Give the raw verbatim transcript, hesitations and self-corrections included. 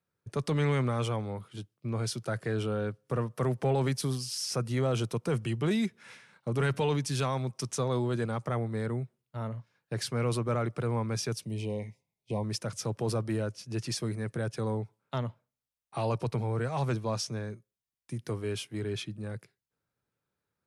Toto milujem na žalmoch, že mnohé sú také, že prv, prvú polovicu sa díva, že toto je v Biblii a v druhej polovici žalmu to celé uvedie na pravú mieru. Áno. Jak sme rozoberali pred dvoma mesiacmi, že žalmista chcel pozabíjať deti svojich nepriateľov. Áno. Ale potom hovorí, ale veď vlastne ty to vieš vyriešiť nejak.